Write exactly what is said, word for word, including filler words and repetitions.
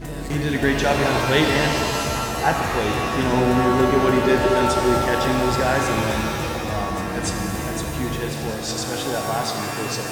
He did a great job behind the plate and at the plate. You know, when we look at what he did defensively, catching those guys, and then um, had some had some huge hits for us, especially that last one.